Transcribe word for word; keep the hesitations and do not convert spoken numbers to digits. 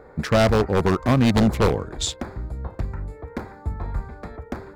and travel over uneven floors.